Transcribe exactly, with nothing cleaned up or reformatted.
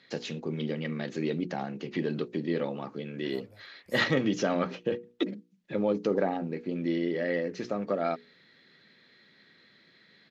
c'ha cinque milioni e mezzo di abitanti, più del doppio di Roma, quindi eh, diciamo che è molto grande, quindi eh, ci sta ancora